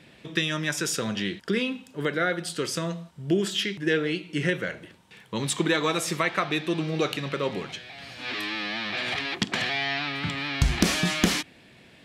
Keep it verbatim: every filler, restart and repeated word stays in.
Eu tenho a minha seção de Clean, Overdrive, Distorção, Boost, Delay e Reverb. Vamos descobrir agora se vai caber todo mundo aqui no pedalboard.